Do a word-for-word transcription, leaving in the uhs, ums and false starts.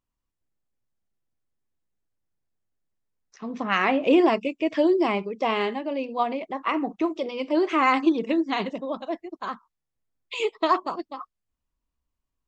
Không phải, ý là cái cái thứ ngày của trà nó có liên quan đến đáp án một chút, cho nên cái thứ tha cái gì thứ ngày xong rồi mới phải.